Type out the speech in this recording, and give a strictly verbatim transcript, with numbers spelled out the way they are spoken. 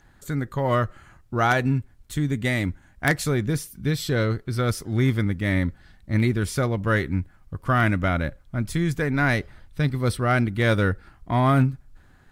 in the car riding to the game. Actually, this this show is us leaving the game and either celebrating or crying about it. On Tuesday night, think of us riding together on